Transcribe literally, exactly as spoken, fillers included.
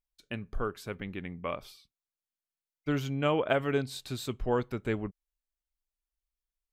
and perks have been getting buffs. There's no evidence to support that they would